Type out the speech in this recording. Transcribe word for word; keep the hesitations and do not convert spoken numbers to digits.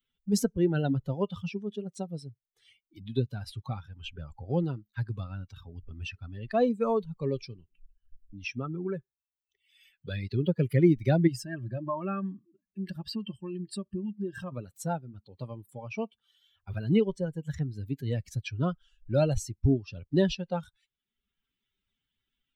מספרים על המטרות החשובות של הצו הזה. עידוד התעסוקה אחרי משבר הקורונה, הגברת התחרות במשק האמריקאי ועוד הקלות שונות. נשמע מעולה. בעיתונות הכלכלית, גם בישראל וגם בעולם, אם תחפשו תוכלו למצוא פירוט נרחב על הצו ומטרותיו המפורשות, אבל אני רוצה לתת לכם זווית ראייה קצת שונה, לא על הסיפור שעל פני השטח,